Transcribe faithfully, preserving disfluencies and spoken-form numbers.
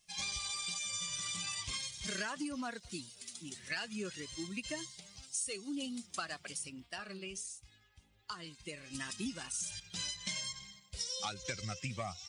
Radio Martí y Radio República se unen para presentarles Alternativas. Alternativa